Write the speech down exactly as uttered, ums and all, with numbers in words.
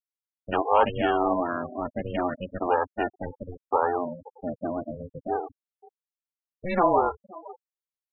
no audio or, or video or digital assets into these files to go where they need to go. You know what?